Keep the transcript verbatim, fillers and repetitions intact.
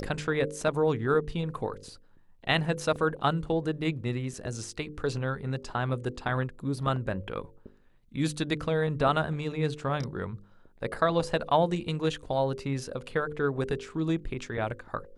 country at several European courts, and had suffered untold indignities as a state prisoner in the time of the tyrant Guzman Bento, used to declare in Donna Emilia's drawing room that Carlos had all the English qualities of character with a truly patriotic heart.